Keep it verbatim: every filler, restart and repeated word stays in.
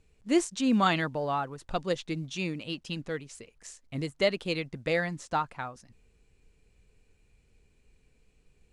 This G minor ballade was published in June eighteen thirty-six and is dedicated to Baron Stockhausen.